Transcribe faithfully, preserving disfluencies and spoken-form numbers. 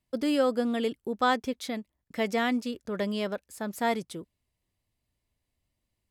പൊതുയോഗങ്ങളിൽ ഉപാധ്യക്ഷൻ ഖജാൻജി തുടങ്ങിയവർ സംസാരിച്ചു